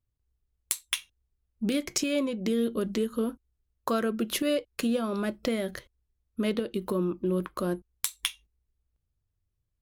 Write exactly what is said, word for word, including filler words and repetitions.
Bik tye ni diki odiko kot obicwe cwe ki yamo matek medo i kom lut kot.